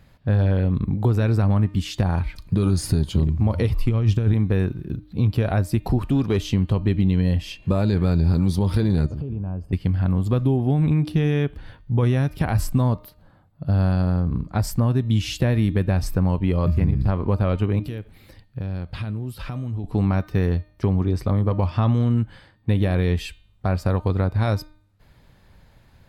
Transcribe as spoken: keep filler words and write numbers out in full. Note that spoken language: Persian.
گذر زمان بیشتر. درسته، چون ما احتیاج داریم به اینکه از یک کوه دور بشیم تا ببینیمش. بله بله، هنوز ما خیلی نزدیک خیلی نزدیکیم هنوز. و دوم اینکه باید که اسناد اسناد بیشتری به دست ما بیاد، یعنی با توجه به اینکه هنوز همون حکومت جمهوری اسلامی و با همون نگرش بر سر قدرت هست،